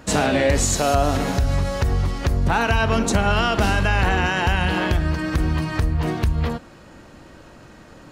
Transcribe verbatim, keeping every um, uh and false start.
산에서 바라본 저 바다